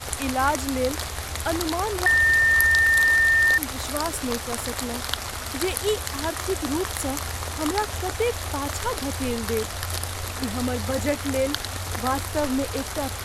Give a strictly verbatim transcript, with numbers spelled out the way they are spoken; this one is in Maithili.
इलाज लेल अनुमान विश्वास नहि कऽ सकलहुँ जे ई आर्थिक रूपसँ हमरा कतेक पाछाँ धकेल देत। ई हमर बजट लेल वास्तवमे एकटा